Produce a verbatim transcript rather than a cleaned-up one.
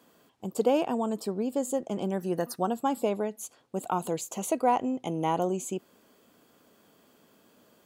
And today I wanted to revisit an interview that's one of my favorites with authors Tessa Gratton and Natalie C.